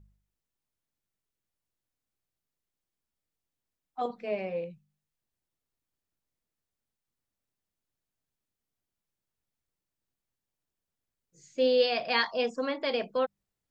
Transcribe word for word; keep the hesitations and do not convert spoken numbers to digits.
Ok. Sí, eh, eh, eso me enteré